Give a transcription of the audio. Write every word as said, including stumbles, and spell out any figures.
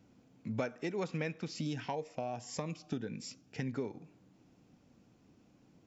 but it was meant to see how far some students can go.